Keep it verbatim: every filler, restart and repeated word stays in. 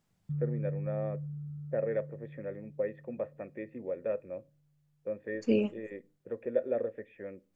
terminar una carrera profesional en un país con bastante desigualdad, ¿no? Entonces, Sí. eh, creo que la, la reflexión